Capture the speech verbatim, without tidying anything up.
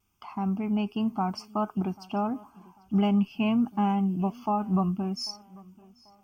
Hamble-making parts for Bristol, Blenheim and Beaufort bombers.